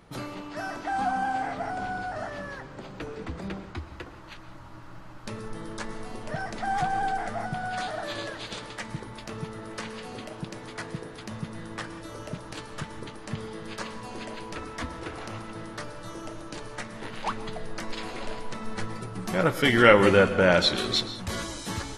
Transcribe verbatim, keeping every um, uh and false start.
Gotta figure out where that bass is.